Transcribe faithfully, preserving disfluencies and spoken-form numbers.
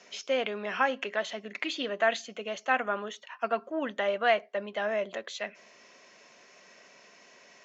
Ministeerium ja haigekassa küll küsivad arstide käest arvamust, aga kuulda ei võeta, mida öeldakse.